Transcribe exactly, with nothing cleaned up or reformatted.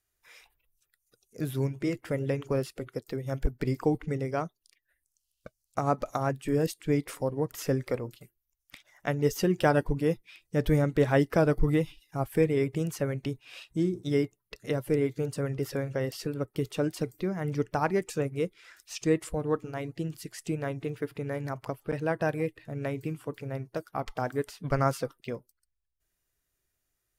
Zone पे trend line को respect करते हुए यहाँ पे ब्रेकआउट मिलेगा, आप आज जो है स्ट्रेट फॉरवर्ड सेल करोगे एंड एस एल क्या रखोगे, या तो यहाँ पे हाई का रखोगे या फिर एटीन सेवेंटी एट या फिर एटीन सेवेंटी सेवन का एस एल रख के चल सकते हो। एंड जो टारगेट्स रहेंगे straight forward nineteen sixty nineteen fifty nine आपका पहला target and nineteen forty nine तक आप टारगेट्स बना सकते हो।